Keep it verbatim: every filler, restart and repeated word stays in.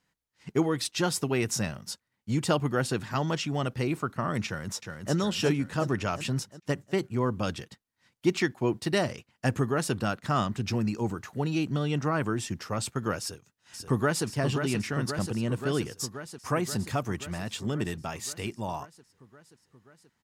It works just the way it sounds. You tell Progressive how much you want to pay for car insurance, and they'll show you coverage options that fit your budget. Get your quote today at Progressive dot com to join the over twenty-eight million drivers who trust Progressive. Progressive Casualty Insurance Company and Affiliates. Price and coverage match limited by state law.